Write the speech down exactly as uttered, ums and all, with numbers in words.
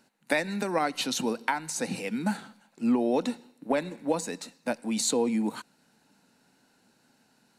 Then the righteous will answer him, Lord, when was it that we saw you